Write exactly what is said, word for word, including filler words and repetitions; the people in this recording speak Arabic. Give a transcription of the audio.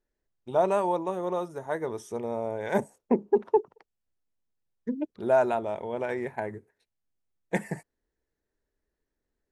لا لا والله ولا قصدي حاجة، بس انا يعني لا لا لا ولا اي حاجة.